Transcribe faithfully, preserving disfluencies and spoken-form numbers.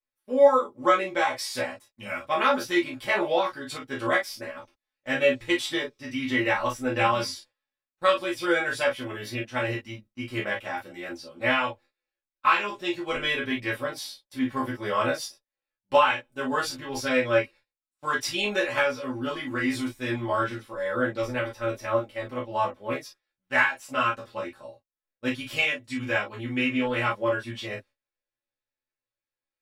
four running back set. Yeah. If I'm not mistaken, Ken Walker took the direct snap and then pitched it to D J Dallas, and then Dallas promptly threw an interception when he was trying to hit D- DK Metcalf in the end zone. Now, I don't think it would have made a big difference, to be perfectly honest. But there were some people saying, like, for a team that has a really razor-thin margin for error and doesn't have a ton of talent, can't put up a lot of points, that's not the play call. Like, you can't do that when you maybe only have one or two chances.